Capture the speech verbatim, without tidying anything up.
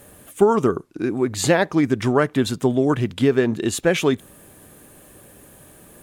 further exactly the directives that the Lord had given, especially